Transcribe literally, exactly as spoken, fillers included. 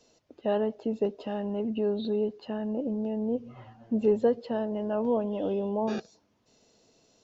byarakize cyane, byuzuye cyane inyoni nziza cyane nabonye uyu munsi